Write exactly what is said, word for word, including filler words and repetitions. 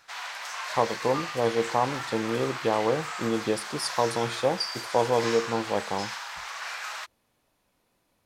Chartum leży tam, gdzie Nil biały i niebieski schodzą się i tworzą jedną rzekę.